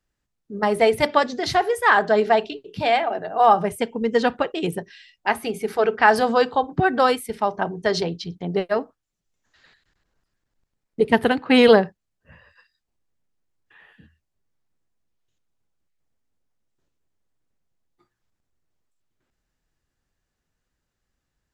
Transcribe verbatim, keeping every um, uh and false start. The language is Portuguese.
Mas aí você pode deixar avisado, aí vai quem quer, ora, ó, vai ser comida japonesa. Assim, se for o caso, eu vou e como por dois, se faltar muita gente, entendeu? Fica tranquila.